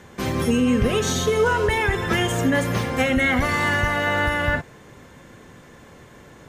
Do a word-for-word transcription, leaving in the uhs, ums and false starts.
We wish you a Merry Christmas and a Happy